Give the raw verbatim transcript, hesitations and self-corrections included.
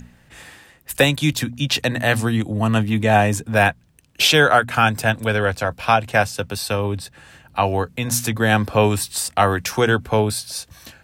Thank you to each and every one of you guys that share our content, whether it's our podcast episodes, our Instagram posts, our Twitter posts.